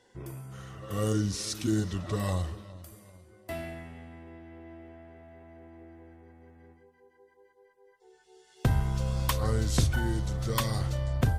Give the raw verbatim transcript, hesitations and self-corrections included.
I ain't scared to die. I ain't scared to die.